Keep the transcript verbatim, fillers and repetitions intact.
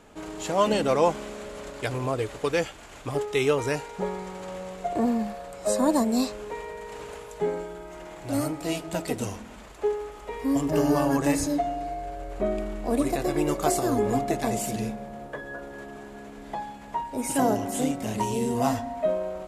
しゃあねえだろ。やむまでここで待っていようぜ。うん、そうだね。なんて言ったけど本当は俺折りたたみの傘を持ってたりする。嘘をついた理由は